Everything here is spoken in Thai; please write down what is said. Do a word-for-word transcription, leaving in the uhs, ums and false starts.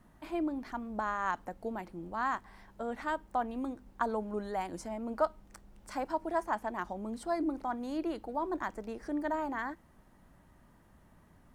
ให้มึงทำบาปแต่กูหมายถึงว่าเออถ้าตอนนี้มึงอารมณ์รุนแรงอยู่ใช่ไหมมึงก็ใช้พระพุทธศาสนาของมึงช่วยมึงตอนนี้ดิกูว่ามันอาจจะดีขึ้นก็ได้นะ